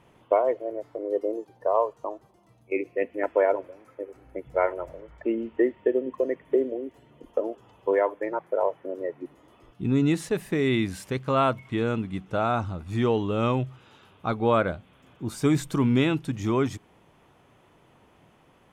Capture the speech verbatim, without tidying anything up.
pais, né, minha família é bem musical, então eles sempre me apoiaram muito, sempre me incentivaram na música e desde cedo eu me conectei muito, então foi algo bem natural assim na minha vida. E no início você fez teclado, piano, guitarra, violão, agora o seu instrumento de hoje?